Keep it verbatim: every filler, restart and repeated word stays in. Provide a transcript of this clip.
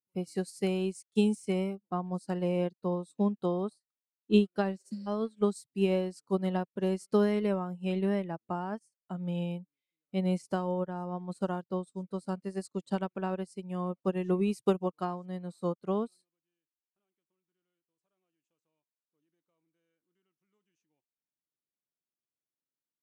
Efesios seis, quince, vamos a leer todos juntos. Y calzados los pies con el apresto del Evangelio de la paz. Amén. En esta hora vamos a orar todos juntos antes de escuchar la palabra del Señor por el obispo y por cada uno de nosotros.